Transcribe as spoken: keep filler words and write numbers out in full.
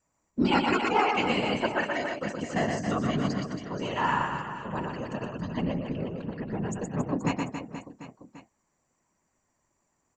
Mira, creo que eh, esa parte, pues quizás lo menos que pudiera, bueno, yo te recomendaría que lo que apenas te preocupe.